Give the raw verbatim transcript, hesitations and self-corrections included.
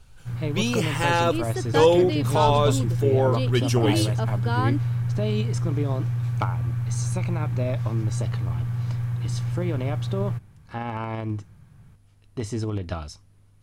Hey, we have no cause for rejoicing. Today it's going to be on Fan. It's the second app there on the second line. It's free on the App Store, and this is all it does.